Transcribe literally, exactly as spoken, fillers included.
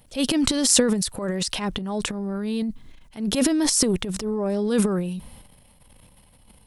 Take him to the servants' quarters, Captain Ultramarine, and give him a suit of the royal livery."